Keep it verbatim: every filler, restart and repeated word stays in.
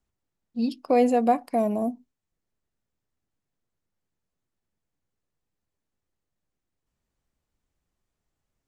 Que coisa bacana.